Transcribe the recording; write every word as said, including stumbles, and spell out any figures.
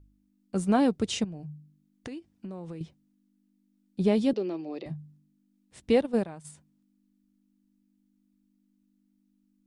Знаю почему. Ты новый. Я еду на море. В первый раз.